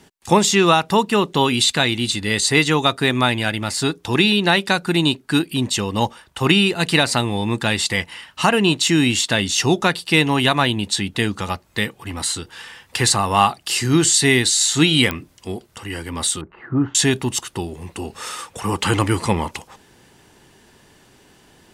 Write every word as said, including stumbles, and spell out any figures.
今週は東京都医師会理事で成城学園前にあります鳥居内科クリニック院長の鳥居明さんをお迎えして、春に注意したい消化器系の病について伺っております。今朝は急性膵炎を取り上げます。急性とつくと本当これは大変な病気かなと